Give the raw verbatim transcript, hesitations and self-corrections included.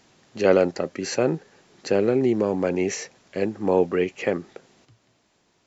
Jalan Tapisan Jalan Limau Manis and Mowbray Camp